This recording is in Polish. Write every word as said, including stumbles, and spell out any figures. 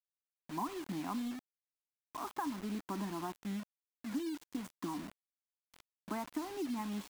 Moi znajomi postanowili podarować mi wyjście z domu, bo jak całymi dniami